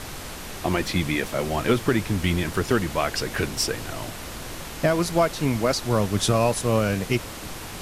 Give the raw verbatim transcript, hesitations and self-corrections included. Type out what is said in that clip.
on my T V if I want. It was pretty convenient. For thirty bucks, I couldn't say no. Yeah, I was watching Westworld, which is also an